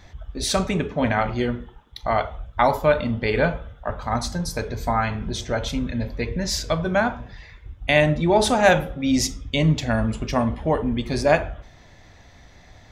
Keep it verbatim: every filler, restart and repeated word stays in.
Something to point out here, uh, alpha and beta are constants that define the stretching and the thickness of the map. And you also have these in terms, which are important because that